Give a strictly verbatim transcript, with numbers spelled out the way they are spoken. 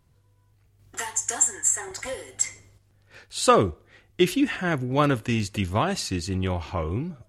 That doesn't sound good. So, if you have one of these devices in your home